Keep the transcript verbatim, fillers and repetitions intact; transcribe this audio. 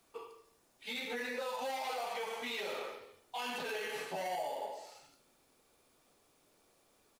Keep hitting the wall of your fear until it falls.